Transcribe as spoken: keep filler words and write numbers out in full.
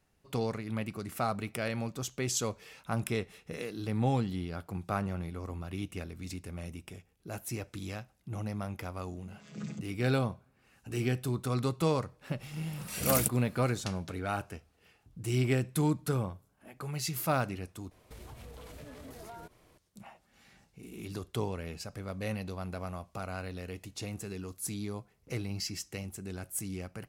il medico di fabbrica, e molto spesso anche eh, le mogli accompagnano i loro mariti alle visite mediche. La zia Pia non ne mancava una. Diglielo, dica tutto al dottor. Però alcune cose sono private. Dica tutto. Come si fa a dire tutto? Il dottore sapeva bene dove andavano a parare le reticenze dello zio e le insistenze della zia, perché